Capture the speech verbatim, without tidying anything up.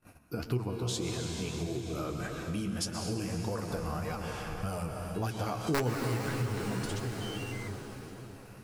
turvautua siihen niin kuin, äh, viimeisenä olien kortenaan ja äh, laittaa all in.